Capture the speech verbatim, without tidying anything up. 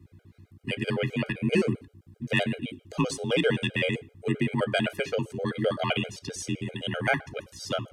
maybe they're waking up at noon, then post later in the day would be more beneficial for your audience to see and interact with. So